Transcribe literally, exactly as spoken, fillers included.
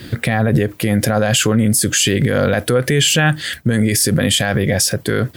kell egyébként, ráadásul nincs szükség letöltésre, böngészőben is elvégezhető